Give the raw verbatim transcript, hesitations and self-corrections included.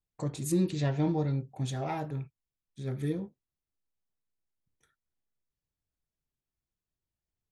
Cotezinho, que já vem um morango congelado? Já viu?